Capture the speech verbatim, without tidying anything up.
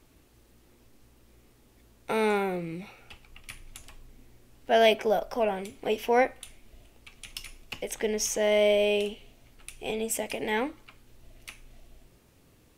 Um, but like, look, hold on, wait for it. It's gonna say any second now.